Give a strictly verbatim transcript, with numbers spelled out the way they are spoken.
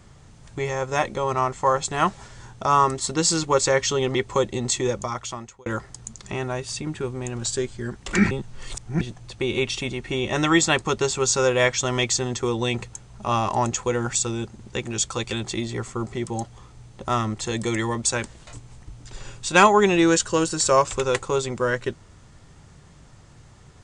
we have that going on for us now. Um, so this is what's actually going to be put into that box on Twitter. And I seem to have made a mistake here. To be H T T P. And the reason I put this was so that it actually makes it into a link uh, on Twitter, so that they can just click it and it's easier for people um, to go to your website. So now what we're going to do is close this off with a closing bracket.